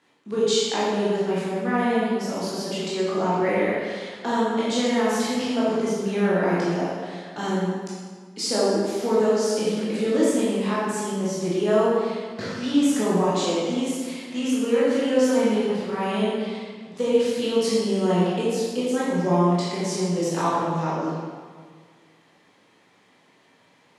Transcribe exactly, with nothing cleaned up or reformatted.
which I made with my friend Ryan, who's also such a dear collaborator. Um, and Jen asked who came up with this mirror idea. Um, so for those, if you if you're listening and you haven't seen this video, please go watch it. These these lyric videos that I made with Ryan, they feel to me like it's it's like wrong to consume this album without